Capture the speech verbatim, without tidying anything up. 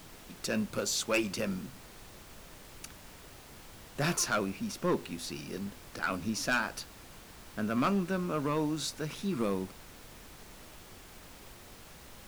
and persuade him. That's how he spoke, you see, and down he sat, and among them arose the hero.